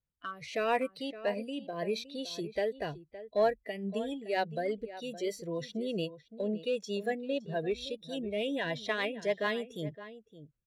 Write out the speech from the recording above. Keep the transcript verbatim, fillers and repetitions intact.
आषाढ़ की पहली बारिश की शीतलता और कंदील या बल्ब की जिस रोशनी ने उनके जीवन में भविष्य की नई आशाएं जगाई थीं।